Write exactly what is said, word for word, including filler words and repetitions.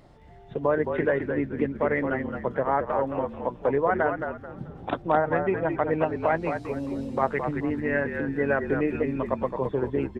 Subalit sila ay bibigyan pa rin ng pagkakataong magpaliwanag at marinig ang kanilang panig kung bakit hindi nila, hindi nila piniling makapag-consolidate.